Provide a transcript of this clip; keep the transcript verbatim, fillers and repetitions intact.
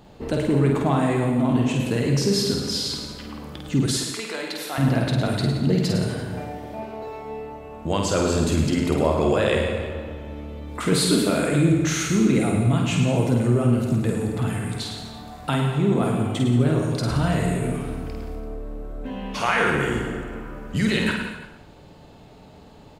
that will require your knowledge of their existence. You were simply going to find out about it later. Once I was in too deep to walk away. Christopher, you truly are much more than a run-of-the-mill pirate. I knew I would do well to hire you. Hire me? You didn't...